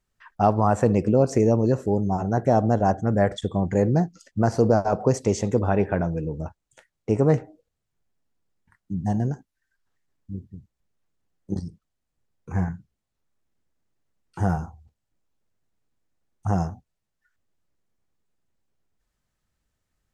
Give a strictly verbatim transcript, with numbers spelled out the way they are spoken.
आप वहां से निकलो और सीधा मुझे फोन मारना कि अब मैं रात में बैठ चुका हूँ ट्रेन में। मैं सुबह आपको स्टेशन के बाहर ही खड़ा मिलूंगा। ठीक है भाई। ना ना ना। हाँ हाँ हाँ।